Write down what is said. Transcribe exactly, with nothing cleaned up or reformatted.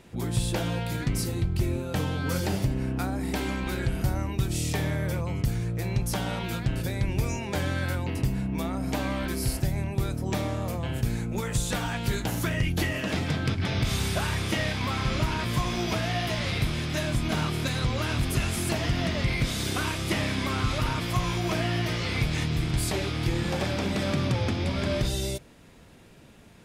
Wish I could take it away. I hang behind the shell. In time the pain will melt. My heart is stained with love. Wish I could fake it. I gave my life away. There's nothing left to say. I gave my life away. You take it and you're